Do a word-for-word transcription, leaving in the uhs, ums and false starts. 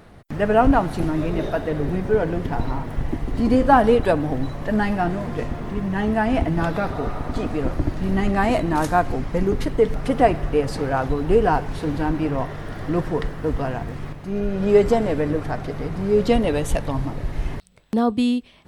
လက်ပံတောင်စီမံကိန်းနဲ့ပတ်သက်လို့ဝင်ပြီးတော့လှုပ်တာဟာဒီဒေသလေးအတွက်မဟုတ်ဘူးတနိုင်ငံလုံးအတွက်ဒီနိုင်ငံရဲ့အနာဂတ်ကိုကြည့်ပြီးတော့ဒီနိုင်ငံရဲ့အနာဂတ်ကိုဘယ်လိုဖြစ်ဖြစ်တိုက်တယ်ဆိုတာကိုလေ့လာစွန့်စားပြီးတော့လုပ်ဖို့လုပ်သွားတာပဲဒီရည်ရွယ်ချက်နဲ့ပဲလုပ်တာဖြစ်တယ်ဒီရည်ရွယ်ချက်နဲ့ပဲဆက်သွားမှာပဲနောက်ပြီး